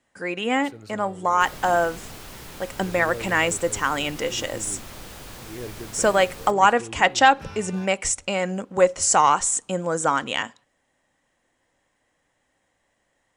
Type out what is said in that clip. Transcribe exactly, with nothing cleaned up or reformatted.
ingredient in a lot of like Americanized Italian dishes. So like a lot of ketchup is mixed in with sauce in lasagna.